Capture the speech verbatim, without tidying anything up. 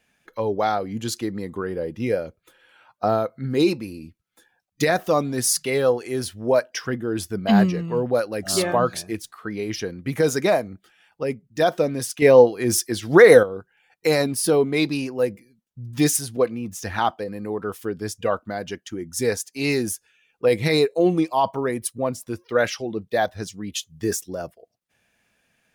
oh, wow, you just gave me a great idea. Uh, maybe death on this scale is what triggers the magic mm. or what like oh, sparks okay. its creation. Because again, like death on this scale is, is rare. And so maybe like this is what needs to happen in order for this dark magic to exist is like, hey, it only operates once the threshold of death has reached this level.